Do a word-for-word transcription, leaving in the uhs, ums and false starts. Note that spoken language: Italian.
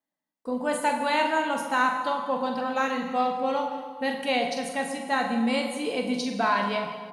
Con questa guerra lo Stato può controllare il popolo perché c'è scarsità di mezzi e di cibarie.